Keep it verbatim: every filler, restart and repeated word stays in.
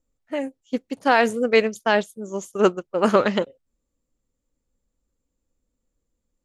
Evet, hippie tarzını benimsersiniz o sırada falan.